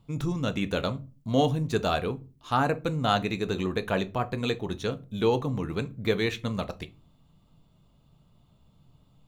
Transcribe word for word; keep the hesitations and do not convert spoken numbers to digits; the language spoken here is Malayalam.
സിന്ധു നദീതടം, മോഹൻജൊദാരോ, ഹാരപ്പൻ നാഗരികതകളുടെ കളിപ്പാട്ടങ്ങളെക്കുറിച്ച് ലോകം മുഴുവൻ ഗവേഷണം നടത്തി.